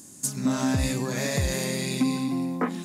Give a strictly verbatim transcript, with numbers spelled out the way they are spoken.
It's my way.